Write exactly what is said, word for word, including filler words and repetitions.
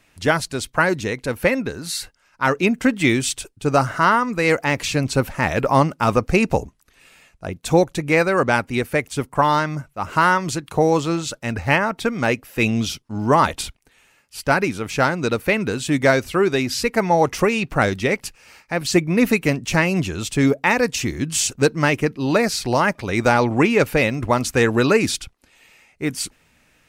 Justice Project offenders are introduced to the harm their actions have had on other people. They talk together about the effects of crime, the harms it causes, and how to make things right. Studies have shown that offenders who go through the Sycamore Tree Project have significant changes to attitudes that make it less likely they'll re-offend once they're released. It's